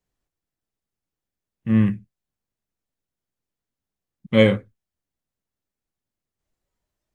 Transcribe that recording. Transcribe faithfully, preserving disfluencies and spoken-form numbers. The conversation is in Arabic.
امم. ايوه.